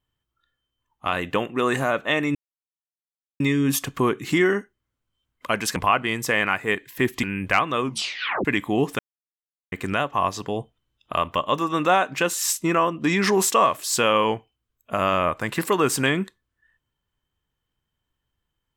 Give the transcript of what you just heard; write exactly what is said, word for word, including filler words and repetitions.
I don't really have any news to put here. I just got Podbean saying I hit fifteen downloads. Pretty cool. Thanks for making that possible. Uh, but other than that, just, you know, the usual stuff. So, uh, thank you for listening.